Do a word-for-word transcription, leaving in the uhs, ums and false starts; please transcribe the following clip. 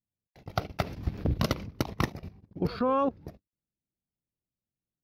Ушел.